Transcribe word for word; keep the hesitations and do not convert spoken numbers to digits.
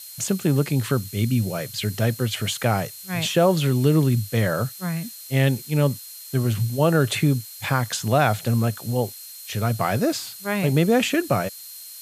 simply looking for baby wipes or diapers for Sky. Right. The shelves are literally bare. Right. And, you know, there was one or two packs left. And I'm like, well, should I buy this? Right. Like maybe I should buy it.